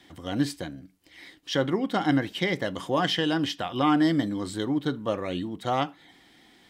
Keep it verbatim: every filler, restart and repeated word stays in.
أفغانستان مشدروتا أمريكيتا بخواشة لمشتعلانة من وزيروتا برايوتا